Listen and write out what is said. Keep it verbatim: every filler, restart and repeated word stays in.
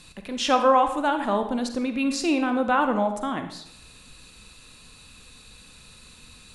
I can shove her off without help, and as to me being seen, I'm about at all times.